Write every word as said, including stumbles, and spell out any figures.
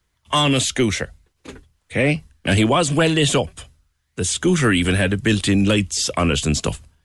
on a scooter. Okay? Now, he was well lit up. The scooter even had a built-in lights on it and stuff.